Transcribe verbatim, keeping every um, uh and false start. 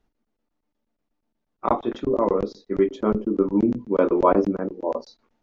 After two hours he returned to the room where the wise man was.